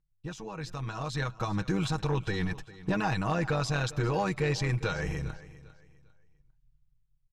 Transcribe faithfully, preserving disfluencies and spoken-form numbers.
Ja suoristamme asiakkaamme tylsät rutiinit, ja näin aikaa säästyy oikeisiin töihin.